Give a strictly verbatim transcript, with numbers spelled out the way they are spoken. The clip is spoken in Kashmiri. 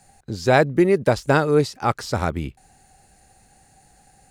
زید بن دثنہ ٲسؠ اَکھ صُحابی.